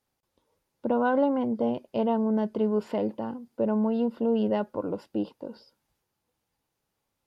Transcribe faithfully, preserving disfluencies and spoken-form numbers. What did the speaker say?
Probablemente eran una tribu celta, pero muy influida por los pictos.